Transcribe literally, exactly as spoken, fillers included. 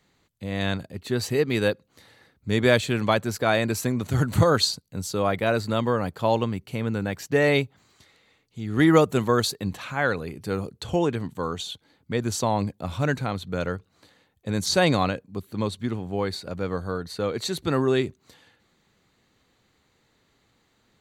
And it just hit me that maybe I should invite this guy in to sing the third verse. And so I got his number and I called him. He came in the next day. He rewrote the verse entirely. It's a totally different verse, made the song a hundred times better, and then sang on it with the most beautiful voice I've ever heard. So it's just been a really